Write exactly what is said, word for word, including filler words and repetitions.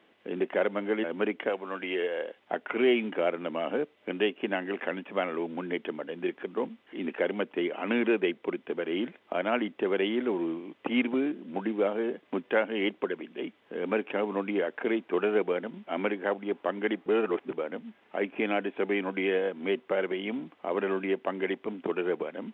இந்த கர்மங்களில் அமெரிக்காவினுடைய அக்கறையின் காரணமாக இன்றைக்கு நாங்கள் கணிசமான அளவு முன்னேற்றம் அடைந்திருக்கின்றோம் இந்த கர்மத்தை அணுகிறதை பொறுத்தவரையில். ஆனால் இத்தவரையில் ஒரு தீர்வு முடிவாக முற்றாக ஏற்படவில்லை. அமெரிக்காவினுடைய அக்கறை தொடர வேணும், அமெரிக்காவுடைய பங்களிப்பு தொடர வேணும், ஐக்கிய நாடு சபையினுடைய மேற்பார்வையும் அவர்களுடைய பங்களிப்பும் தொடர வேணும்.